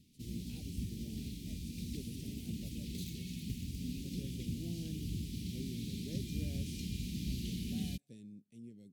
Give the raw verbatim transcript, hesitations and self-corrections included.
I mean, obviously the one at Silverstone, I love that picture. But there's the one where you're in the red dress and you're laughing and you have a